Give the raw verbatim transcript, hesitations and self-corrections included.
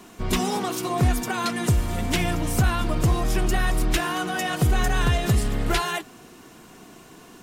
Думал, что я справлюсь, я не был самым лучшим для тебя, но я стараюсь.